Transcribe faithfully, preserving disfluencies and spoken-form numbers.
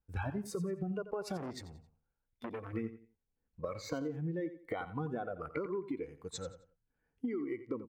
धारित समयभन्दा पछाडि छौँ, किनभने वर्षाले हामीलाई काममा जानबाट रोकिरहेको छ। यो एकदम